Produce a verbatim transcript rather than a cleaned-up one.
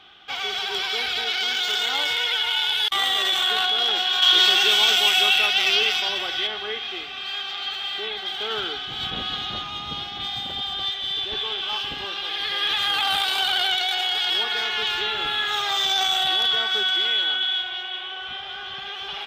Followed by Jam Racing, game in third. The deadbolt is off the course. One down for Jam. One down for Jam.